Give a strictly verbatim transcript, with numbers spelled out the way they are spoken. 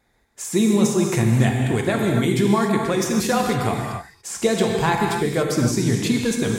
Seamlessly connect with every major marketplace and shopping cart. Schedule package pickups and see your cheapest and